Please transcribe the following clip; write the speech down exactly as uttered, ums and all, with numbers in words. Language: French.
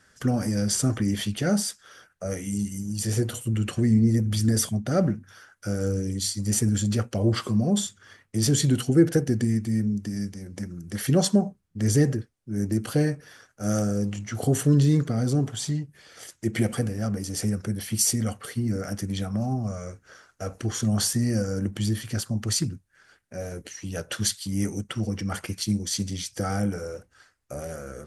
plan est euh, simple et efficace. Euh, ils, ils essaient de, de trouver une idée de business rentable. Euh, ils, ils essaient de se dire par où je commence. Ils essaient aussi de trouver peut-être des, des, des, des, des- des- des financements, des aides, euh, des prêts, euh, du, du crowdfunding par exemple aussi. Et puis après, d'ailleurs, bah, ils essayent un peu de fixer leur prix euh, intelligemment euh, euh, pour se lancer euh, le plus efficacement possible. Euh, puis il y a tout ce qui est autour du marketing aussi digital. euh, euh,